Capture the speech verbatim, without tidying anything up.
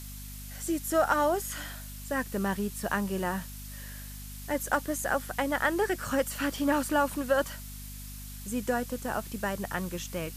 Sieht so aus, sagte Marie zu Angela, als ob es auf eine andere Kreuzfahrt hinauslaufen wird. Sie deutete auf die beiden Angestellten